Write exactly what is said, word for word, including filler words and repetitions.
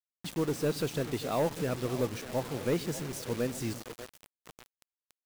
wurde es selbstverständlich auch, wir haben darüber gesprochen, welches Instrument Sie